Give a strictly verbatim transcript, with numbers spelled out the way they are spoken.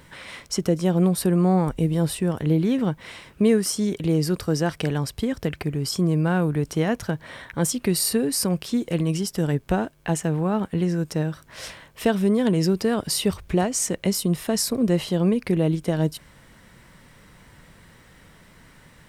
c'est-à-dire non seulement et bien sûr les livres, mais aussi les autres arts qu'elle inspire, tels que le cinéma ou le théâtre, ainsi que ceux sans qui elle n'existerait pas, à savoir les auteurs. Faire venir les auteurs sur place, est-ce une façon d'affirmer que la littérature